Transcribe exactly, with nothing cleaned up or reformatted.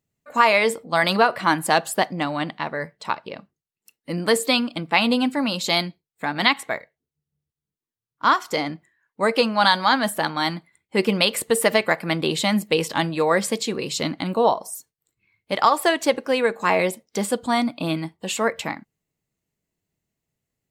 requires learning about concepts that no one ever taught you, enlisting and finding information from an expert. Often, working one-on-one with someone who can make specific recommendations based on your situation and goals. It also typically requires discipline in the short term.